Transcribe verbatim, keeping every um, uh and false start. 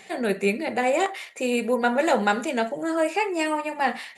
Nổi tiếng ở đây á, thì bún mắm với lẩu mắm thì nó cũng hơi khác nhau, nhưng mà